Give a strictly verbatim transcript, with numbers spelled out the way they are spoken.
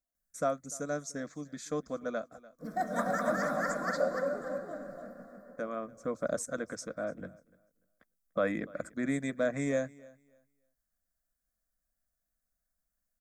بس عبد السلام سيفوز بالشوط ولا لا؟ تمام، سوف أسألك سؤالا. طيب أخبريني ما هي